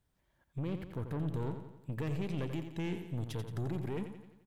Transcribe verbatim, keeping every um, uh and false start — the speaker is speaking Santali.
ᱢᱤᱫ ᱯᱚᱴᱚᱢ ᱫᱚ ᱜᱟᱹᱦᱤᱨ ᱞᱟᱹᱜᱤᱫ ᱛᱮ ᱢᱩᱪᱟᱹᱫ ᱫᱩᱨᱤᱵᱽ ᱨᱮ